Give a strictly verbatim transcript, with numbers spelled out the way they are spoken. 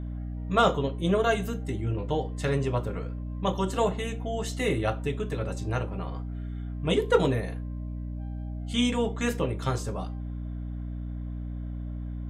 まあこのイノライズっていうのとチャレンジバトル。まあこちらを並行してやっていくって形になるかな。まあ言ってもね、ヒーロークエストに関しては、